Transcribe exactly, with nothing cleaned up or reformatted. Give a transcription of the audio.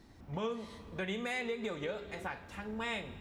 มึงเดี๋ยวนี้แม่เลี้ยงเดี่ยวเยอะไอสัตว์ช่างแม่ง